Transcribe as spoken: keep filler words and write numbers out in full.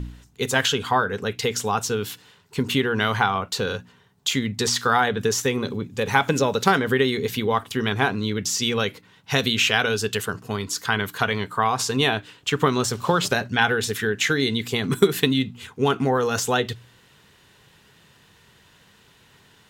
it's actually hard. It like takes lots of computer know-how to to describe this thing that we, that happens all the time. Every day, you, if you walked through Manhattan, you would see like heavy shadows at different points kind of cutting across. And yeah, to your point, Melissa, of course that matters if you're a tree and you can't move and you want more or less light.